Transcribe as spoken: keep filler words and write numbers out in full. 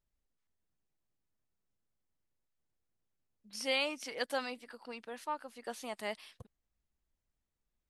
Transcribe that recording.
Gente, eu também fico com hiperfoco, eu fico assim até